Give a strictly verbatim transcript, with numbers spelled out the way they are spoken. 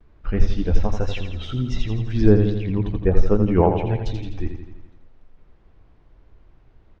Apprécie la sensation de soumission vis-à-vis d'une autre personne durant une activité.